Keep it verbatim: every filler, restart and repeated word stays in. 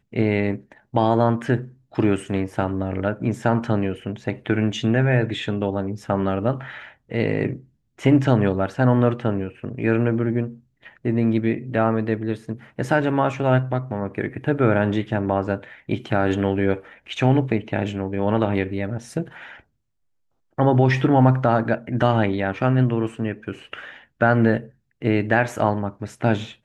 e, bağlantı kuruyorsun insanlarla. İnsan tanıyorsun. Sektörün içinde veya dışında olan insanlardan. E, Seni tanıyorlar. Sen onları tanıyorsun. Yarın öbür gün dediğin gibi devam edebilirsin. Ya sadece maaş olarak bakmamak gerekiyor. Tabii öğrenciyken bazen ihtiyacın oluyor. Ki çoğunlukla ihtiyacın oluyor. Ona da hayır diyemezsin. Ama boş durmamak daha daha iyi yani. Şu an en doğrusunu yapıyorsun. Ben de e, ders almak mı, staj